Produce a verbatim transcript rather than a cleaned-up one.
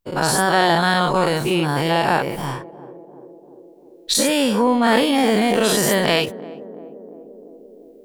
basta una fine della vita. Sì, un marine dentro se sei.